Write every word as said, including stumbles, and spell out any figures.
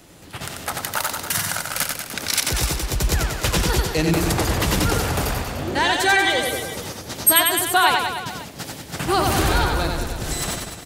Enemy. Dino charges! Plant the spike!